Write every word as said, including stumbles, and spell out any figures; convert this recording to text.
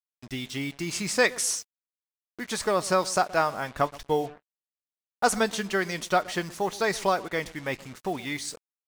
D G D C six. We've just got ourselves sat down and comfortable. As I mentioned during the introduction, for today's flight we're going to be making full use